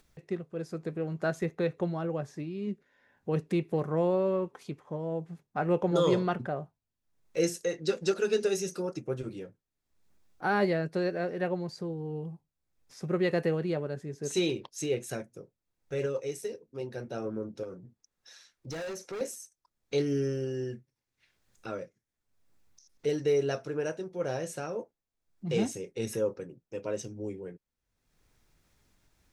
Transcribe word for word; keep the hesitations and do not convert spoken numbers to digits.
estilos, por eso te preguntaba si esto es como algo así, o es tipo rock, hip hop, algo como bien No, marcado. es, eh, yo, yo creo que entonces sí es como tipo Yu-Gi-Oh! Ah, ya, entonces era, era como su, su propia categoría, por así decirlo. Sí, sí, exacto. Pero ese me encantaba un montón. Ya después, el, a ver, el de la primera temporada de Sao, Ujú. ese, ese opening, me parece muy bueno.